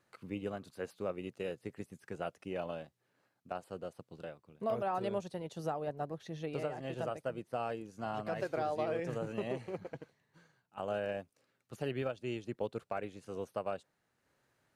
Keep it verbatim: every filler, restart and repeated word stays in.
vidí len tú cestu a vidí tie cyklistické zadky, ale dá sa, dá sa pozrieť okolie. No, ale nemôžete niečo zaujať na dlhšie, že to je... To zase nie, že zastaviť sa a ísť na, na exkurziu, to zase nie. Ale v podstate býva vždy, vždy po tur v Paríži, sa zostávaš